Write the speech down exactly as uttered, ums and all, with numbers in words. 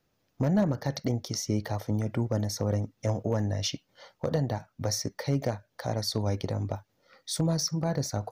Manna makat din kiss yayi kafin ya duba na sauran ƴan uwan nashi waɗanda ba su kai ga karasowa gidan ba. Su ma sun bada sako